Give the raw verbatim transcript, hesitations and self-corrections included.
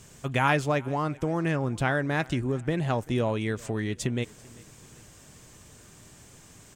guys like Juan Thornhill and Tyrann Mathieu who have been healthy all year for you to make